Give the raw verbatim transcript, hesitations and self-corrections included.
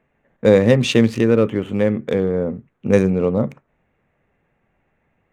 Eee, hem şemsiyeler atıyorsun hem, eee, ne denir ona?